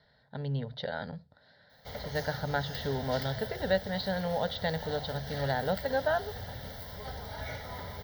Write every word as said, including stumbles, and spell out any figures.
המיניות שלנו. שזה ככה משהו שהוא מאוד מרכזי, ובעצם יש לנו עוד שתי נקודות שרצינו להעלות לגביו.